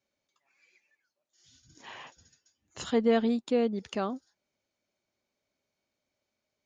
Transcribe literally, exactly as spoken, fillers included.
Frédéric Lipka.